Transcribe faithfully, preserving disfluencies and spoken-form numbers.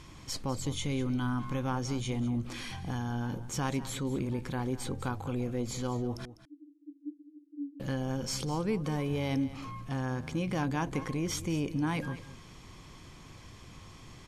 podsjećaju na prevaziđenu caricu ili kraljicu, kako li je već zovu. Slovi da je knjiga Agate Kristi naj